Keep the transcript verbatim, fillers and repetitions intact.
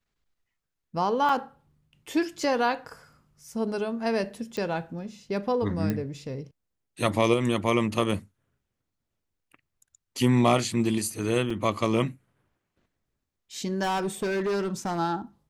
Valla Türkçe rock sanırım. Evet, Türkçe rock'mış. Hı Yapalım mı hı. öyle bir şey? Yapalım yapalım tabii. Kim var şimdi listede bir bakalım. Şimdi abi söylüyorum sana.